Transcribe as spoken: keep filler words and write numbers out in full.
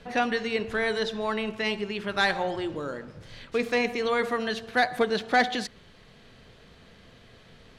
Come to thee in prayer this morning, thank thee for thy holy word. We thank thee, Lord, for this, pre- for this precious